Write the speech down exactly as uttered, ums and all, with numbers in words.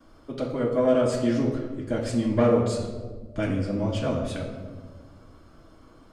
Что такое колорадский жук и как с ним бороться? Парень замолчал, и все.